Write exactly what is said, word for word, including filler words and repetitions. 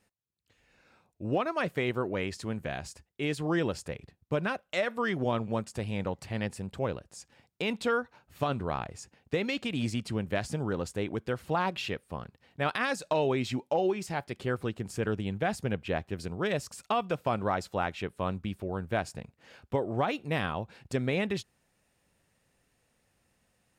One of my favorite ways to invest is real estate, but not everyone wants to handle tenants and toilets. Enter Fundrise. They make it easy to invest in real estate with their flagship fund. Now, as always, you always have to carefully consider the investment objectives and risks of the Fundrise flagship fund before investing. But right now, demand is